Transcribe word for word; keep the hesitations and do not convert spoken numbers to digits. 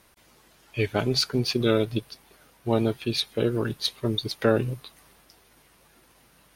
Evans considered it one of his favorites from this period.